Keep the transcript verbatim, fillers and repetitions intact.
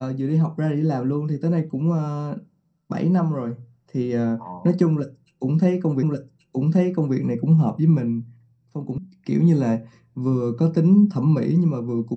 Ờ, vừa đi học ra đi làm luôn thì tới nay cũng uh, bảy năm rồi. Thì ờ, nói Ồ, chung là cũng thấy công việc cũng thấy công việc này cũng hợp với mình. Phong cũng kiểu như là vừa có tính thẩm mỹ nhưng mà vừa cũng